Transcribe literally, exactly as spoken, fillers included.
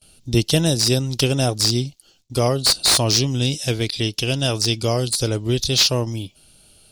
Des Canadian Grenadier Guards sont jumelés avec les Grenadier Guards de la British Army.